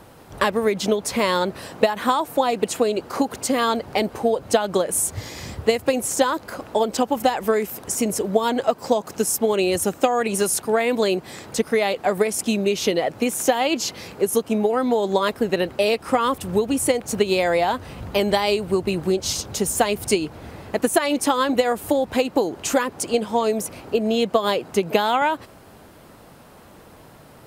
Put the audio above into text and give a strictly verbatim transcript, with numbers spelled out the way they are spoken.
Aboriginal town about halfway between Cooktown and Port Douglas. They've been stuck on top of that roof since one o'clock this morning as authorities are scrambling to create a rescue mission. At this stage, it's looking more and more likely that an aircraft will be sent to the area and they will be winched to safety. At the same time, there are four people trapped in homes in nearby Dagara.